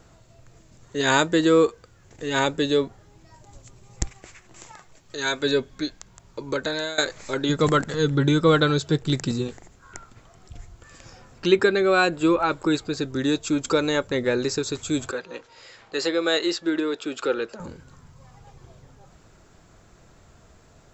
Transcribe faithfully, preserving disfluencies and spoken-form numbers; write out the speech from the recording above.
यहाँ पे जो यहाँ पे जो यहाँ पे जो बटन है ऑडियो का बटन, वीडियो का बटन, उस पर क्लिक कीजिए। क्लिक करने के बाद जो आपको इसमें से वीडियो चूज करना है अपने गैलरी से उसे चूज कर लें। जैसे कि मैं इस वीडियो को चूज कर लेता हूँ।